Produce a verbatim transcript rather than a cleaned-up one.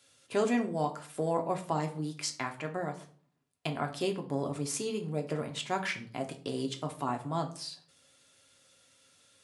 Children walk four or five weeks after birth and are capable of receiving regular instruction at the age of five months.